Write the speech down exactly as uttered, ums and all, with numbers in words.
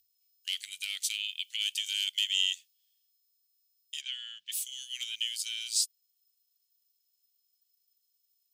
rocking the docks. I'll, I'll probably do that maybe either before one of the news is